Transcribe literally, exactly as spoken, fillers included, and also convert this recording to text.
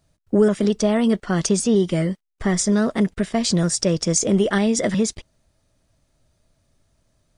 willfully tearing apart his ego, personal and professional status in the eyes of his peers.